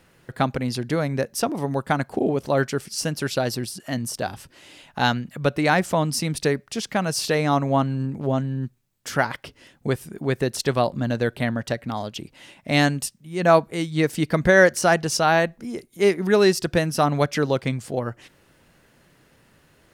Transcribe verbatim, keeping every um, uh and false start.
companies are doing that. Some of them were kind of cool with larger sensor sizes and stuff. Um, but the iPhone seems to just kind of stay on one one track with with its development of their camera technology. And, you know, if you compare it side to side, it really depends on what you're looking for.